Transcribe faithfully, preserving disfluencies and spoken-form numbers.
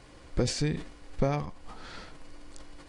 passer par